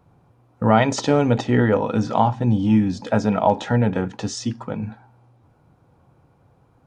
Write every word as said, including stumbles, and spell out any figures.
Rhinestone material is often used as an alternative to sequin.